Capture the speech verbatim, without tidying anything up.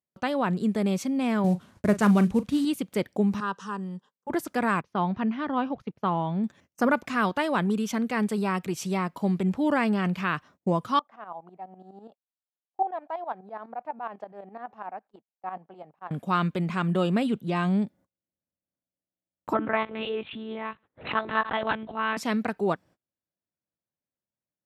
ไต้หวันอินเตอร์เนชั่นแนลประจำวันพุธที่ยี่สิบเจ็ดกุมภาพันธ์พุทธศักราชสองพันห้าร้อยหกสิบสองสำหรับข่าวไต้หวันมีดิฉันกาญจยากฤษยาคมเป็นผู้รายงานค่ะหัวข้อข่าวมีดังนี้ผู้นำไต้หวันย้ำรัฐบาลจะเดินหน้าภารกิจการเปลี่ยนผ่านความเป็นธรรมโดยไม่หยุดยั้งคนแรกในเอเชียทางไต้หวันคว้าแชมป์ประกวด